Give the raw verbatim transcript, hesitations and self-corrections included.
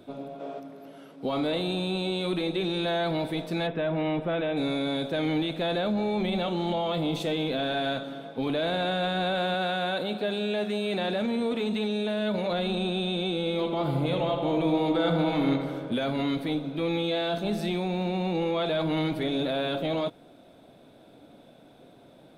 ومن يرد الله فتنته فلن تملك له من الله شيئا أولئك الذين لم يرد الله أن يطهر قلوبهم لهم في الدنيا خزي ولهم في الآخرة